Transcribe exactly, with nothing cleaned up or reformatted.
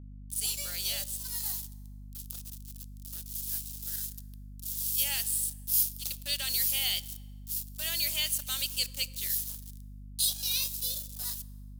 Zebra, yes. Yes. You can put it on your head. Put it on your head so Mommy can get a picture.